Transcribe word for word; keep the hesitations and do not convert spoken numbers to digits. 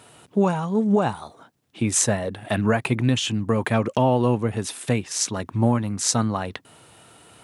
"Well, well," he said, and recognition broke out all over his face like morning sunlight.